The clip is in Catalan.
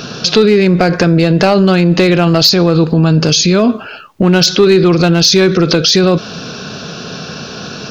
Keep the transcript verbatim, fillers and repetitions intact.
L'estudi d'impacte ambiental no integra en la seva documentació un estudi d'ordenació i protecció del